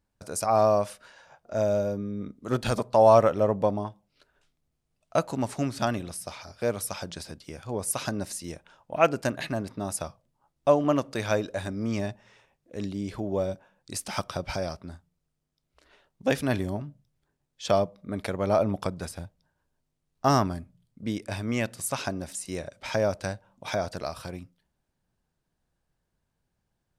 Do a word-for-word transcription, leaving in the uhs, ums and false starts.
إسعاف، ردهة الطوارئ لربما. أكو مفهوم ثاني للصحة غير الصحة الجسدية، هو الصحة النفسية، وعادة إحنا نتناسى أو ما نعطي هاي الأهمية اللي هو يستحقها بحياتنا. ضيفنا اليوم شاب من كربلاء المقدسة آمن بأهمية الصحة النفسية بحياته وحياة الآخرين.